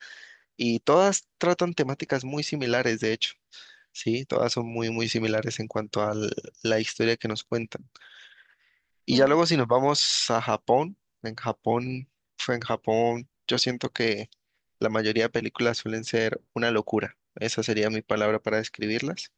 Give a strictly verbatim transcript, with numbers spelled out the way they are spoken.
y todas tratan temáticas muy similares, de hecho. Sí, todas son muy, muy similares en cuanto a la historia que nos cuentan. Y ya luego si nos vamos a Japón, en Japón, fue en Japón, yo siento que la mayoría de películas suelen ser una locura. Esa sería mi palabra para describirlas.